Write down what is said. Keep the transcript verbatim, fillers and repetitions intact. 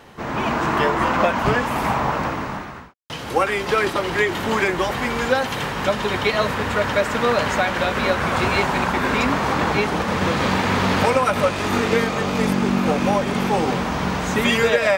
But first, want to enjoy some great food and golfing with us? Come to the K L Food Truck Festival at Sime Darby L P G A twenty fifteen on eighth of October. Follow us on Instagram and Facebook for more info. See, See you there! there.